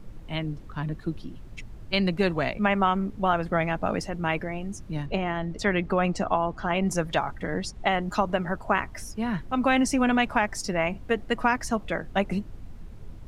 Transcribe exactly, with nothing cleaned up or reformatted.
and kind of kooky in the good way. My mom, while I was growing up, always had migraines yeah. and started going to all kinds of doctors and called them her quacks. Yeah. I'm going to see one of my quacks today, but the quacks helped her. Like